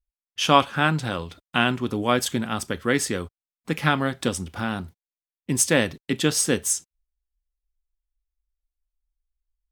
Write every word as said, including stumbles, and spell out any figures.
Shot handheld and with a widescreen aspect ratio, the camera doesn't pan. Instead, it just sits.